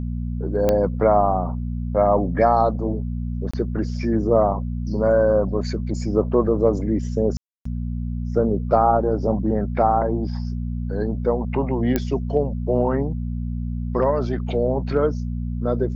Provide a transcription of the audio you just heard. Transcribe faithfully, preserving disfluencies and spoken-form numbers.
é, para o gado, você precisa, né, você precisa todas as licenças sanitárias, ambientais. Então, tudo isso compõe prós e contras na defesa